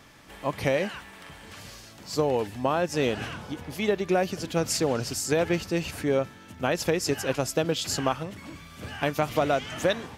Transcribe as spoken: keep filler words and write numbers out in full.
Okay. So, mal sehen. Wieder die gleiche Situation. Es ist sehr wichtig für Niceface jetzt etwas Damage zu machen. Einfach weil er, wenn